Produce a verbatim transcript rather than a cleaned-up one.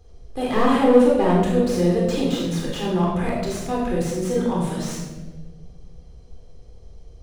They are, however, bound to observe attentions which are not practiced by persons in office.